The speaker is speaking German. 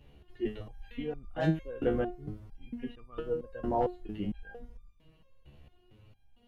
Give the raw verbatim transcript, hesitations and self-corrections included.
der vier Einzelelementen, die üblicherweise mit der Maus bedient werden.